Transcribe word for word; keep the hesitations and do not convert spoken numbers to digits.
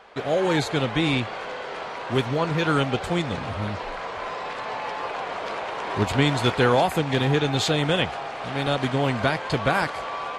Always going to be with one hitter in between them, mm-hmm. which means that they're often going to hit in the same inning. They may not be going back to back